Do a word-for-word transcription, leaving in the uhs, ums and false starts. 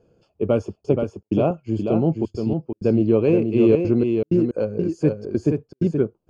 Et ben, c'est pour ça que je suis là, justement, pour essayer d'améliorer et heu, je me dis, heu, cette cette type